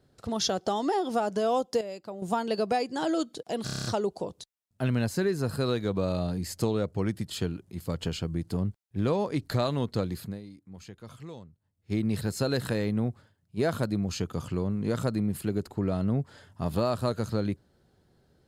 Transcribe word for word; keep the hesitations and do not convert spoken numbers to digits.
כמו שאתה אומר, והדעות כמובן לגבי ההתנהלות הן חלוקות. אני מנסה להיזכר רגע בהיסטוריה הפוליטית של יפעת שאשא ביטון. לא הכרנו אותה לפני משה כחלון. היא נכנסה לחיינו יחד עם משה כחלון, יחד עם מפלגת כולנו, עברה אחר כך לליכוד.